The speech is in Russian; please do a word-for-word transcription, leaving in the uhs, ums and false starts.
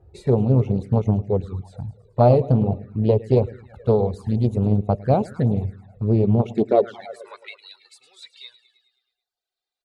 все, мы уже не сможем пользоваться. Поэтому для тех, кто следит за моими подкастами, вы можете также смотреть Яндекс.Музыки,